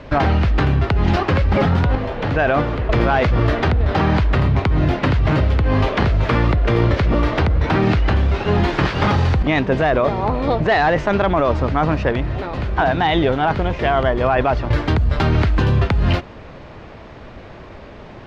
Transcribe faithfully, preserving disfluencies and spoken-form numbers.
No. Zero? Vai. Niente, zero? No. Zero, Alessandra Moroso, non la conoscevi? No. Vabbè, meglio, non la conosceva, meglio, vai, bacio.